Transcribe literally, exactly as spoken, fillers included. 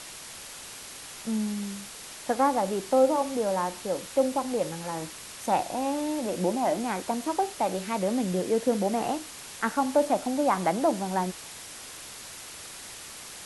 Ừm, thật ra là vì tôi với ông đều là kiểu chung quan điểm rằng là sẽ để bố mẹ ở nhà chăm sóc ấy, tại vì hai đứa mình đều yêu thương bố mẹ ấy. À không, tôi sẽ không có dám đánh đồng rằng là